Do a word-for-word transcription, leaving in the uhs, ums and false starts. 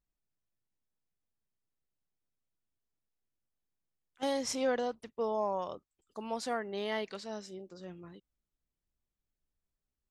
Eh, sí, ¿verdad? Tipo, cómo se hornea y cosas así, entonces es más.